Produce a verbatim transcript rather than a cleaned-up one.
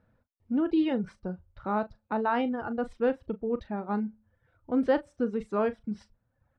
Nur die Jüngste trat alleine an das zwölfte Boot heran und setzte sich seufzend